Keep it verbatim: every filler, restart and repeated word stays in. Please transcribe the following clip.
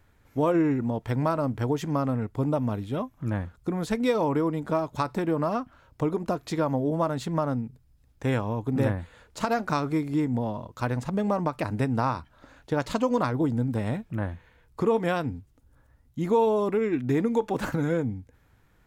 월 뭐 백만 원, 백오십만 원을 번단 말이죠. 네. 그러면 생계가 어려우니까 과태료나 벌금 딱지가 뭐 오만 원, 십만 원 돼요. 근데 네. 차량 가격이 뭐 가령 삼백만 원밖에 안 된다. 제가 차종은 알고 있는데 네. 그러면 이거를 내는 것보다는